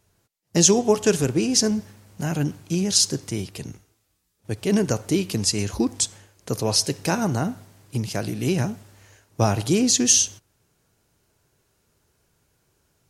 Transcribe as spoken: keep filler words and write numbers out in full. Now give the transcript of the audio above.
En zo wordt er verwezen naar een eerste teken. We kennen dat teken zeer goed, dat was te Kana in Galilea, waar Jezus